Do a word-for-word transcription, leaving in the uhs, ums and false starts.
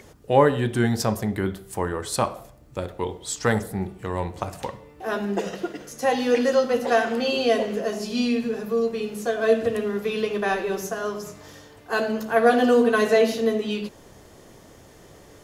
Or you're doing something good for yourself that will strengthen your own platform. Um, to tell you a little bit about me, and as you have all been so open and revealing about yourselves, um, I run an organisation in the U K